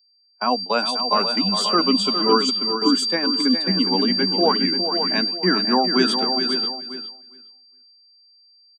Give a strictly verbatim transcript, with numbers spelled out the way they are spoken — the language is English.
How blessed are these servants of yours who stand continually before you and hear your wisdom.